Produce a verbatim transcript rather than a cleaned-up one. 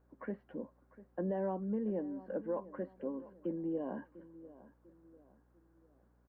crystal, and there are millions of rock crystals in the earth.